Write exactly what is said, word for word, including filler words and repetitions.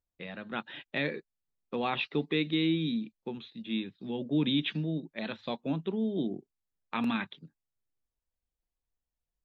Era bravo. É, eu acho que eu peguei, como se diz, o algoritmo era só contra o- a máquina.